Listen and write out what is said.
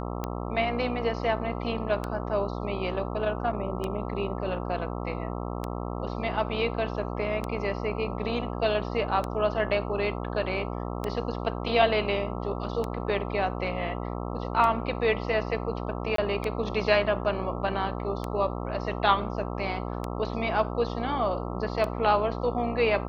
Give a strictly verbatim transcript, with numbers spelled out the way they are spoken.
मेहंदी में जैसे आपने थीम रखा था उसमें येलो कलर का, मेहंदी में ग्रीन कलर का रखते हैं। उसमें आप ये कर सकते हैं कि जैसे कि ग्रीन कलर से आप थोड़ा सा डेकोरेट करें, जैसे कुछ पत्तियां ले लें जो अशोक के पेड़ के आते हैं, कुछ आम के पेड़ से ऐसे कुछ पत्तियां लेके कुछ डिजाइन आप बन, बना के उसको आप ऐसे टांग सकते हैं। उसमें आप कुछ ना जैसे आप फ्लावर्स तो होंगे, आप